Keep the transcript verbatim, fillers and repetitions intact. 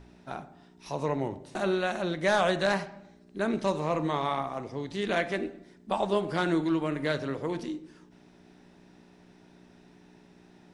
حضرموت. القاعدة لم تظهر مع الحوثي، لكن بعضهم كانوا يقولوا بنقاتل الحوثي.